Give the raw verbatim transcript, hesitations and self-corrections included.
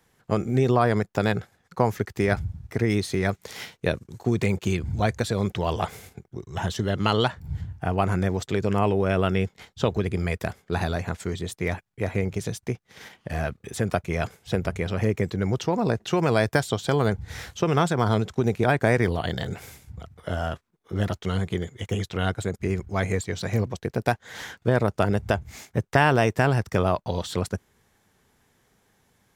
on niin laajamittainen konflikti ja kriisi ja, ja kuitenkin, vaikka se on tuolla vähän syvemmällä vanhan Neuvostoliiton alueella, niin se on kuitenkin meitä lähellä ihan fyysisesti ja, ja henkisesti. Sen takia, sen takia se on heikentynyt, mutta Suomella, Suomella ei tässä ole sellainen, Suomen asemahan on nyt kuitenkin aika erilainen ää, verrattuna johonkin ehkä historian aikaisempiin vaiheisiin, jossa helposti tätä verrataan, että, että täällä ei tällä hetkellä ole sellaista